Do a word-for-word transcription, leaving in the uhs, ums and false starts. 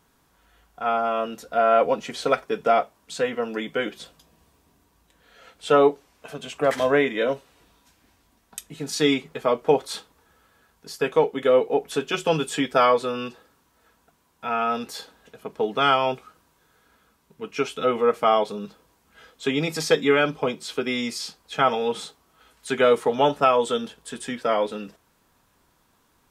and uh, once you've selected that, save and reboot. So if I just grab my radio, you can see if I put the stick up, we go up to just under two thousand, and if I pull down, we're just over a thousand. So you need to set your endpoints for these channels to go from one thousand to two thousand.